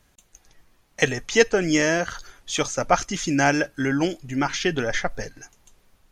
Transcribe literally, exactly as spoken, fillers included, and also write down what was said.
Elle est piétonnière sur sa partie finale le long du marché de la Chapelle.